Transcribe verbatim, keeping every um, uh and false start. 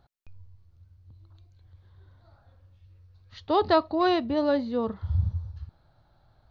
что такое белозер